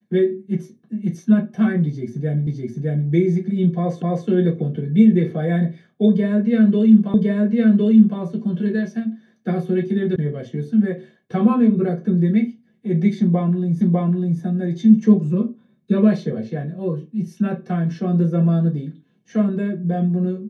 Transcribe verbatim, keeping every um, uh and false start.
Ve it's, it's not time diyeceksin. Yani diyeceksin. Yani basically impulse, impulse öyle kontrol. Bir defa yani o geldiği anda o impulse, o geldiği anda o impulse'ı kontrol edersen daha sonrakileri de yapmaya başlıyorsun ve tamamen bıraktım demek addiction bağımlı insan bağımlı insanlar için çok zor. Yavaş yavaş yani o it's not time, şu anda zamanı değil. Şu anda ben bunu